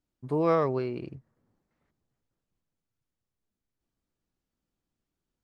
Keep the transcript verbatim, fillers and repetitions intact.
موضوع و